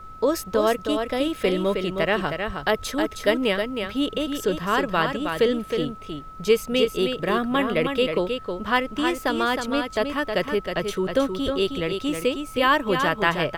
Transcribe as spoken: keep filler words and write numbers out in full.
उस दौर की कई फिल्मों की तरह अछूत कन्या भी एक सुधारवादी फिल्म थी, जिसमें एक ब्राह्मण लड़के को भारतीय समाज में तथाकथित अछूतों की एक लड़की से प्यार हो जाता है।